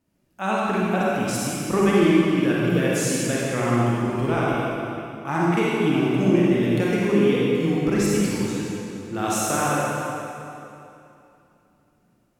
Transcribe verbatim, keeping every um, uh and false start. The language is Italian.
Altri artisti provenienti da diversi background culturali, anche in alcune delle categorie più prestigiose. La star